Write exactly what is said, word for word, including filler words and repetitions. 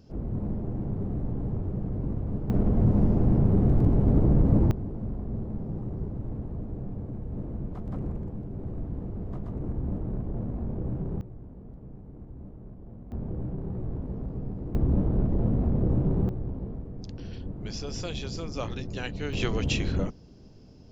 Myslel jsem, že jsem zahlídl nějakého živočicha.